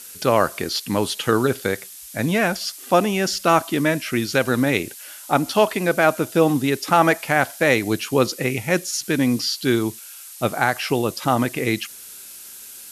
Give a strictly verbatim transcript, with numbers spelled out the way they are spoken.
darkest, most horrific, and yes, funniest documentaries ever made. I'm talking about the film The Atomic Cafe, which was a head-spinning stew of actual atomic age